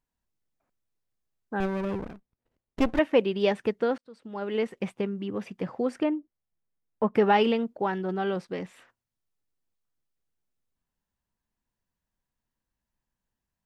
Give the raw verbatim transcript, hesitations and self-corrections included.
A ver, ahí va. ¿Qué preferirías? ¿Que todos tus muebles estén vivos y te juzguen? ¿O que bailen cuando no los ves?